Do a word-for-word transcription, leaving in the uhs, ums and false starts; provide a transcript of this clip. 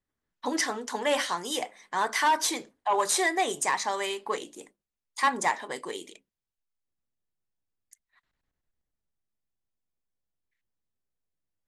同城同类行业，然后他去呃我去的那一家稍微贵一点，他们家稍微贵一点。